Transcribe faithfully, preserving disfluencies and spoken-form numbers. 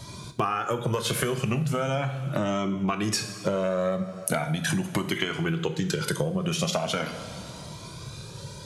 Maar ook omdat ze veel genoemd werden, uh, maar niet, uh, ja, niet genoeg punten kregen om in de top tien terecht te komen. Dus dan staan ze er.